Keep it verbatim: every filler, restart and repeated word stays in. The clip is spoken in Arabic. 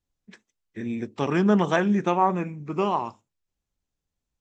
اللي اضطرينا نغلي طبعا البضاعة.